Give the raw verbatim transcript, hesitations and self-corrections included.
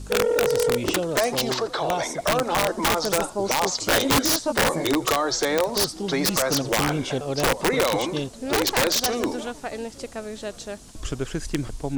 Thank you for calling Earnhardt Mazda Las Vegas. For new car sales, please press one. For pre-owned, please press two. Przede wszystkim